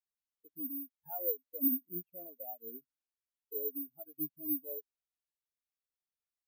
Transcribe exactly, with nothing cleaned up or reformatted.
It can be powered from an internal battery or the one hundred ten volt